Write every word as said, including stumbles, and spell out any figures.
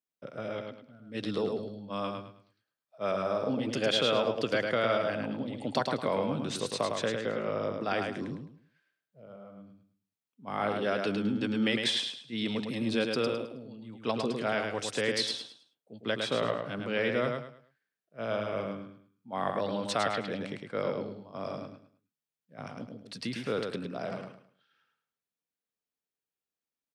uh, middelen om, uh, uh, om interesse op te wekken en om in contact te komen. Dus dat zou ik zeker uh, blijven doen. Maar ja, de, de mix die je moet inzetten om nieuwe klanten te krijgen wordt steeds complexer en breder. Uh, maar wel noodzakelijk, denk ik, uh, om uh, ja, competitief uh, te kunnen blijven.